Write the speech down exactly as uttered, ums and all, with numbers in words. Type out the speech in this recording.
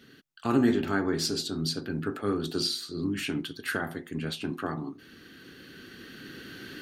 Automated highway systems have been proposed as a solution to the traffic congestion problem.